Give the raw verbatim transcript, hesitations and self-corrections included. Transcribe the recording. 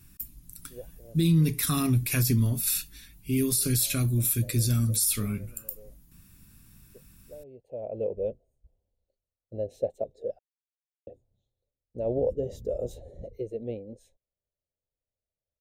Being the Khan of Kazimov, he also struggled for Kazan's throne. Lower your toe out a little bit, and then set up to it. Now what this does is it means